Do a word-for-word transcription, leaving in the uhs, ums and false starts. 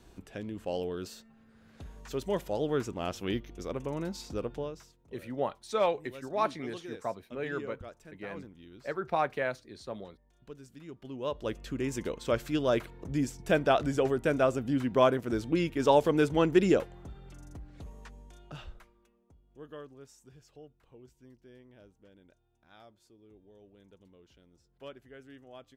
ten new followers. So it's more followers than last week. Is that a bonus? Is that a plus? If you want. So if you're watching this, you're probably familiar, but again, every podcast is someone's. But this video blew up like two days ago. So I feel like these ten thousand, these over ten thousand views we brought in for this week is all from this one video. Regardless, this whole posting thing has been an absolute whirlwind of emotions. But if you guys are even watching